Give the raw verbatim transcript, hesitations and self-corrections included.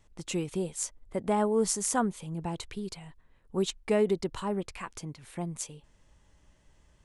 The truth is that there was something about Peter which goaded the pirate captain to frenzy.